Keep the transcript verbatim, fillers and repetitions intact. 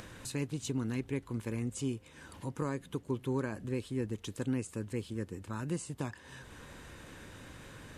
Posvetit ćemo najpre konferenciji o projektu Kultura dve hiljade četrnaesta do dve hiljade dvadeseta.